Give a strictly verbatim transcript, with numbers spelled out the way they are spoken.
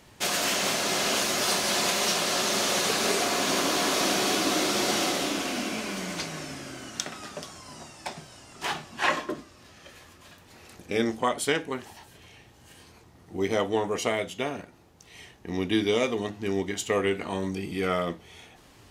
And quite simply, we have one of our sides done. And we'll do the other one, then we'll get started on the uh,